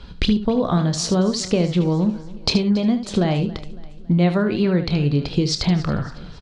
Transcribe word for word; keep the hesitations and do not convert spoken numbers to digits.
People on a slow schedule, ten minutes late, never irritated his temper.